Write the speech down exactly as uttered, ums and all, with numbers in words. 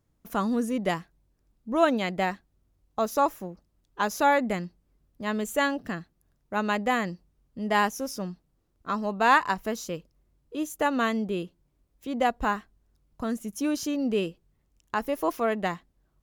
Fahodzi da, Bronyada, Ɔsɔfo, Asɔredan, Nyamesanka, Ramadan, Ndaasosom, Ahobaa Afahyɛ, Easter Monday, Fida Pa, Constitution Day, Afe Foforo da,